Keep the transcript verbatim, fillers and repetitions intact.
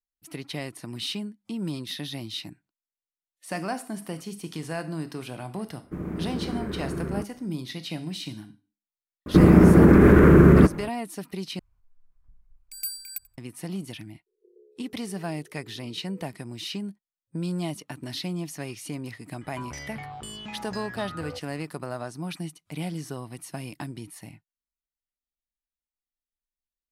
Встречается мужчин и меньше женщин. Согласно статистике, за одну и ту же работу женщинам часто платят меньше, чем мужчинам. Шерил Сандберг разбирается в причинах становиться лидерами и призывает как женщин, так и мужчин менять отношения в своих семьях и компаниях так, чтобы у каждого человека была возможность реализовывать свои амбиции.